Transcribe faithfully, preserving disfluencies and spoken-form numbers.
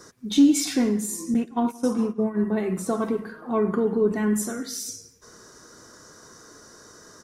G-strings may also be worn by exotic or go-go dancers.